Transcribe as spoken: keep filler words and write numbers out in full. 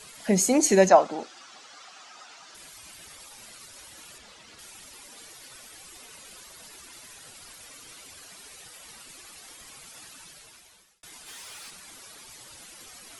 很新奇的角度。